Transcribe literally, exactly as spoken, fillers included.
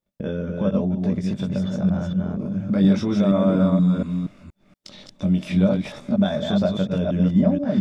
Eh, quoi d'autre? Qu'est-ce qu'il fait récemment? Ben, il a joué dans, dans, dans mes culottes. Ben, ça, ça a fait deux millions.